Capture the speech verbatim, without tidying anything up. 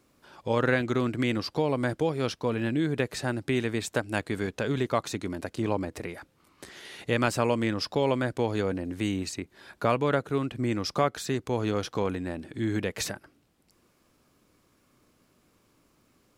Orrengrund miinus kolme, Pohjoiskoillinen yhdeksän, pilvistä, näkyvyyttä yli kaksikymmentä kilometriä. Emäsalo miinus kolme, pohjoinen viisi, Kalbodagrund miinus kaksi, Pohjoiskoillinen yhdeksän.